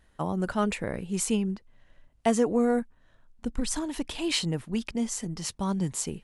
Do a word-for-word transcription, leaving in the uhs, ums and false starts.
On the contrary, he seemed, as it were, the personification of weakness and despondency.